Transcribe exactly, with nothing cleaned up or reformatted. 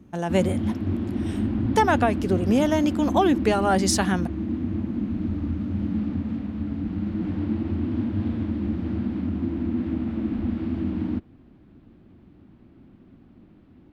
vedellä. Tämä kaikki tuli mieleeni, kun olympialaisissa hämmä.